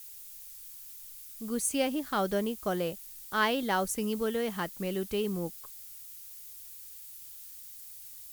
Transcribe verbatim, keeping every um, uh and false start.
Gucci আহি সাউদনীক কলে I লাও ছিঙিবলৈ হাত মেলোঁতেই মোক